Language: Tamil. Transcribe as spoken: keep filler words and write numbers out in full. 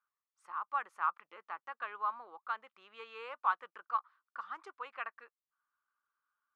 சாப்பாடு சாப்பிட்டுட்டு தட்டை கழுவாம உக்காந்து டிவியையே பாத்துட்டு இருக்கோம். காஞ்சு போய் கிடக்கு.